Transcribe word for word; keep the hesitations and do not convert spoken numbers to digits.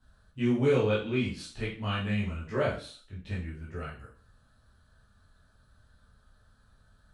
"You will at least take my name and address," continued the driver.